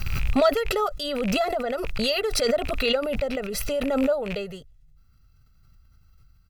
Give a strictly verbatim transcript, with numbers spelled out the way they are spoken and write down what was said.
మొదట్లో ఈ ఉద్యానవనం ఏడు చదరపు కిలోమీటర్ల విస్తీర్ణంలో ఉండేది.